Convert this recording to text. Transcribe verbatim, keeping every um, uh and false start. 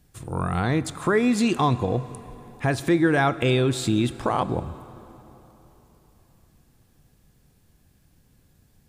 Right. Crazy uncle has figured out A O C's problem.